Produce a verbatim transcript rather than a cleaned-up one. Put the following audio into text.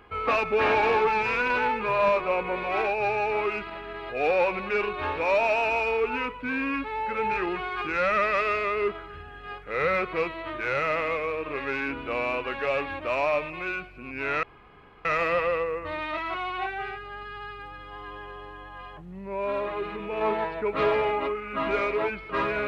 С тобой надо мной он мерцает искрами у всех. Этот первый долгожданный снег. Над Москвой первый снег.